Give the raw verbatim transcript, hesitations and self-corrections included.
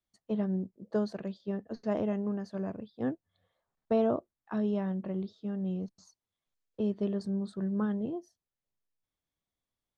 eran dos regiones, o sea, eran una sola región, pero habían religiones eh, de los musulmanes